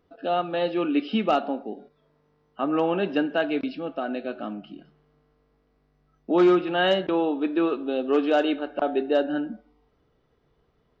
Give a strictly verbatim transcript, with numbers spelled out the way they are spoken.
का में जो लिखी बातों को हम लोगों ने जनता के बीच में उतारने का काम किया। वो योजनाएं जो विद्युत रोजगारी भत्ता, विद्याधन,